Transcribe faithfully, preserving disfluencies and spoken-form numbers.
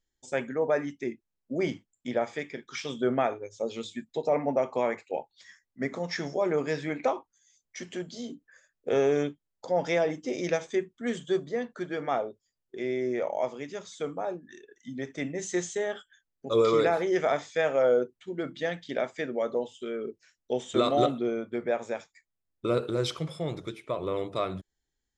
sa globalité, oui, il a fait quelque chose de mal, ça, je suis totalement d'accord avec toi. Mais quand tu vois le résultat, tu te dis euh, qu'en réalité, il a fait plus de bien que de mal. Et à vrai dire, ce mal, il était nécessaire Ah pour ouais, qu'il ouais. arrive à faire euh, tout le bien qu'il a fait dans dans ce, dans ce Là, monde là, de, de Berserk. là, là, je comprends de quoi tu parles. Là, on parle